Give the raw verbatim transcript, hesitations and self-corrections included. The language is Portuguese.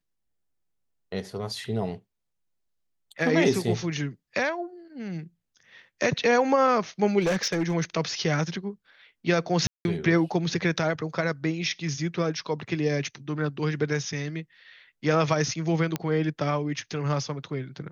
Esse eu não assisti, não. É Como é esse que eu esse? confundi. É um. É, é uma, uma mulher que saiu de um hospital psiquiátrico e ela consegue um emprego Deus. como secretária pra um cara bem esquisito. Ela descobre que ele é, tipo, dominador de B D S M e ela vai se envolvendo com ele e tal, e, tipo, tendo um relacionamento com ele, entendeu?